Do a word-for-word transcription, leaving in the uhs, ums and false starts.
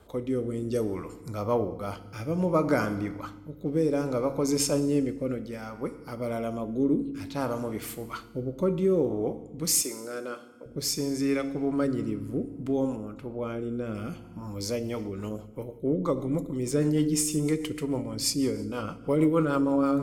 kodyo obw'enjawulo nga bawuga. Abamu bagambibwa okubeera nga bakozesa nnyo emikono gyabwe, abalala magulu, ate abamu bifuba. Obukodyo obwo busiŋŋana okusinziira ku bumanyirivu bw'omuntu bw'alina mu muzannyo guno. Okuwuga gumu ku mizannyo egisinga ettutumu mu nsi yonna, waliwo n'amawanga